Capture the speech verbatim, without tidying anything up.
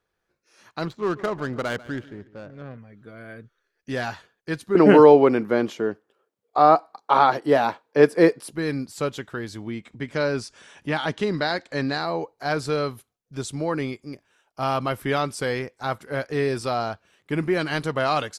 I'm still recovering, but I appreciate that. Oh my god. Yeah, it's been a whirlwind adventure. Uh, uh, yeah, it's it's been such a crazy week because yeah, I came back and now as of this morning, uh, my fiance after uh, is uh gonna be on antibiotics.